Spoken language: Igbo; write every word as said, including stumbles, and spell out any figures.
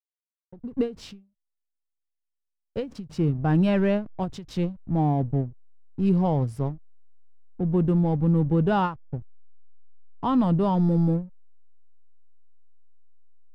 okpukpechi, echiche banyere ọchịchị ma ọ bụ ihe ọzọ, obodo ma ọ bụ n'obodo akụ, ọnọdụ ọmụmụ,